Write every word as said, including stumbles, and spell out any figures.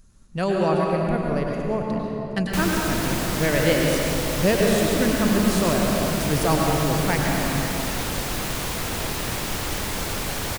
No water can percolate athwart it, and consequently, where it is, there the superincumbent soil is resolved into a fragment.